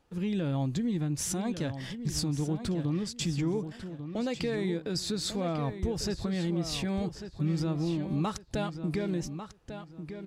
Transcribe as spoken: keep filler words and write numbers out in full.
avril en deux mille vingt-cinq, ils sont de retour dans nos studios. On accueille ce soir pour cette première émission, nous avons Martin Gomez.